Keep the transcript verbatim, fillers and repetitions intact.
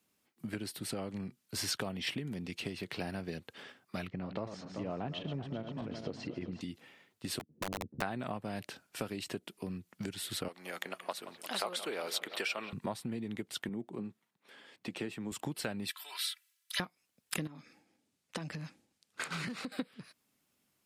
würdest du sagen, es ist gar nicht schlimm, wenn die Kirche kleiner wird, weil genau das ihr Alleinstellungsmerkmal ist, dass sie eben die, die so Kleinarbeit verrichtet, und würdest du sagen, ja genau, also, also sagst du ja, es gibt ja schon, Massenmedien gibt es genug und die Kirche muss gut sein, nicht groß. Ja, genau. Danke.